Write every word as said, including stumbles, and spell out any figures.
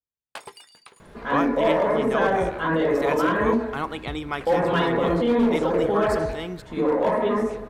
But they didn't really know it. Because as a group, I don't think any of my kids are really, they'd only heard some things.